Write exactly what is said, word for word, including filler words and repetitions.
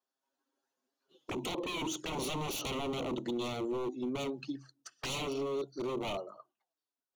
Utopił spędzenie szalone od gniewu i męki w twarzy rywala.